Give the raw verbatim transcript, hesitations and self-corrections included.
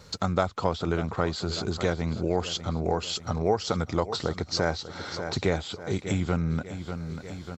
and that cost of living crisis is getting worse and worse and worse, and it looks like it's set to get even even even